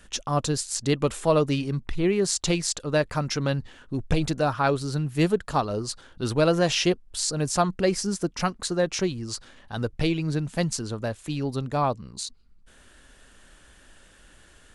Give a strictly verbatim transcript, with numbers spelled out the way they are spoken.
Such artists did but follow the imperious taste of their countrymen, who painted their houses in vivid colours, as well as their ships, and in some places the trunks of their trees, and the palings and fences of their fields and gardens.